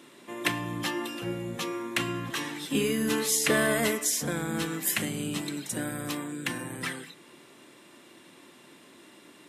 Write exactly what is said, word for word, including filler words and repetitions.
You said something dumb.